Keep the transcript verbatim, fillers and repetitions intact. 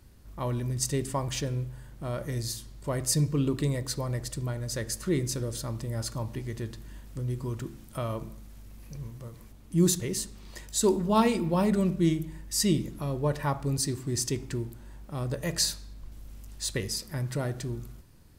our limit state function uh, is quite simple looking, x one, x two minus x three, instead of something as complicated when we go to uh, U space. So why why don't we see uh, what happens if we stick to uh, the X space and try to